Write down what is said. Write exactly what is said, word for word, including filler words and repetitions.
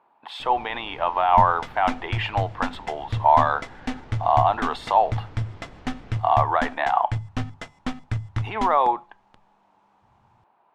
So many of our foundational principles are uh, under assault uh, right now. He wrote,